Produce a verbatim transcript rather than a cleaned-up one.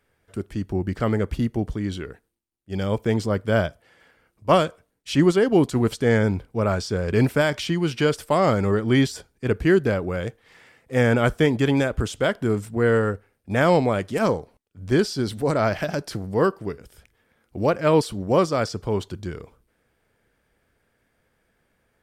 with people, becoming a people pleaser, you know, things like that. But she was able to withstand what I said. In fact, she was just fine, or at least it appeared that way. And I think getting that perspective where now I'm like, yo, this is what I had to work with. What else was I supposed to do?